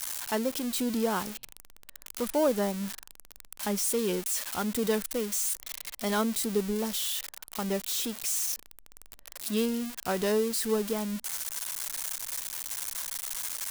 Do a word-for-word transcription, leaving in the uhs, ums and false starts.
I look into the eye. Before them, I say it unto their face, and unto the blush on their cheeks. Ye are those who again